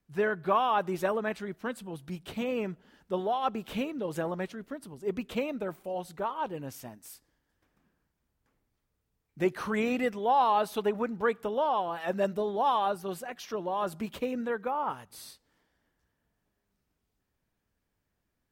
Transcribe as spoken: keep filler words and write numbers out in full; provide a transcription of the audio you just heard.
their God, these elementary principles, became, the law became those elementary principles. It became their false God in a sense. They created laws so they wouldn't break the law, and then the laws, those extra laws, became their gods.